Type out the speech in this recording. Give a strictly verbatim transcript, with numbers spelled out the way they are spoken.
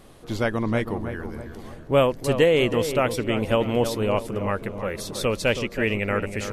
Is that going to make over here then? Well, today those stocks are being held mostly off of the marketplace, so it's actually creating an artificial